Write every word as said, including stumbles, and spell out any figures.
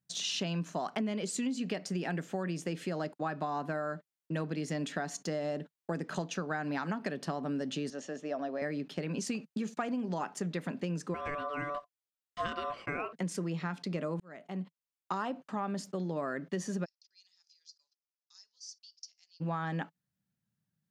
shameful. And then as soon as you get to the under forties, they feel like, why bother? Nobody's interested, or the culture around me. I'm not going to tell them that Jesus is the only way. Are you kidding me? So you're fighting lots of different things going on. And so we have to get over it. And I promised the Lord, this is about three and a half years ago, I will speak to anyone